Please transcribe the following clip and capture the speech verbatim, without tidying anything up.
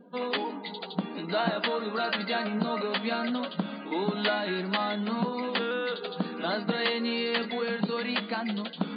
Zaya por vrat vitani много piano. Hola hermano, las trae ni Puerto Ricano.